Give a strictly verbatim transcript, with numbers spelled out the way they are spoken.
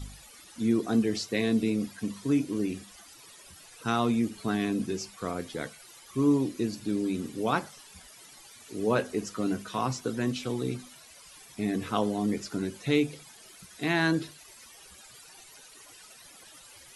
you understanding completely how you plan this project, who is doing what, what it's going to cost eventually, and how long it's going to take, and